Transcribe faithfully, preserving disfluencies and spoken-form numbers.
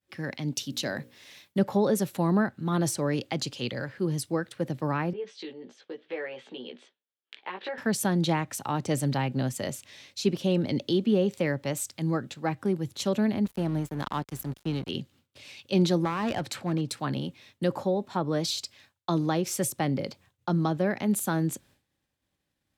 and teacher. Nicole is a former Montessori educator who has worked with a variety of students with various needs. After her son Jack's autism diagnosis, she became an A B A therapist and worked directly with children and families in the autism community. In July of twenty twenty, Nicole published A Life Suspended, a mother and son's